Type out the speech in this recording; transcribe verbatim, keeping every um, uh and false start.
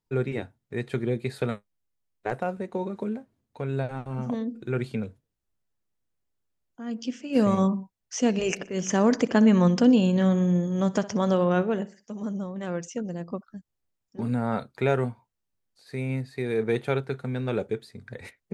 calorías. De hecho, creo que son las latas de Coca-Cola con la, Ujú. la original. Ay, qué feo. Sí. O sea que el, el sabor te cambia un montón y no, no estás tomando Coca-Cola, estás tomando una versión de la Coca, ¿no? Una, claro. Sí, sí, de, de hecho ahora estoy cambiando a la Pepsi.